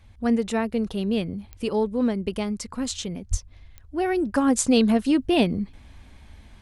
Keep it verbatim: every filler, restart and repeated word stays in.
When the dragon came in, the old woman began to question it. "Where in God's name have you been?"